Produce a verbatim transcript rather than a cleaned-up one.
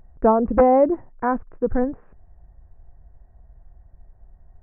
"Gone to bed?" asked the prince.